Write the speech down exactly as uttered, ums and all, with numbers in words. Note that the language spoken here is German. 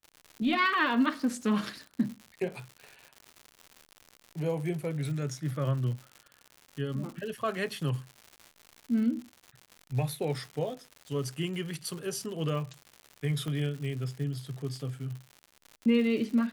Ja, mach das doch. Ja. Wäre auf jeden Fall gesünder als Lieferando. Ja, Ja. eine Frage hätte ich noch. Mhm. Machst du auch Sport? So als Gegengewicht zum Essen oder denkst du dir, nee, das Leben ist zu kurz dafür? Nee, nee, ich mache